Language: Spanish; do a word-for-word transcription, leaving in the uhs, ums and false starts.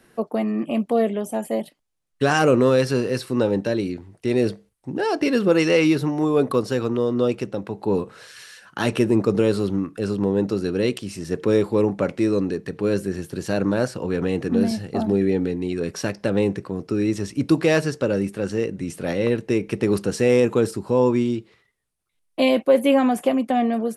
poco en, en poderlos hacer. Claro, no, eso es, es fundamental y tienes, no, tienes buena idea y es un muy buen consejo. No, no hay que tampoco, hay que encontrar esos, esos momentos de break y si se puede jugar un partido donde te puedas desestresar más, obviamente, ¿no? Es, es Mejor. muy bienvenido, exactamente como tú dices. ¿Y tú qué haces para distrace- distraerte? ¿Qué te gusta hacer? ¿Cuál es tu hobby? Eh, pues digamos que a mí también me gusta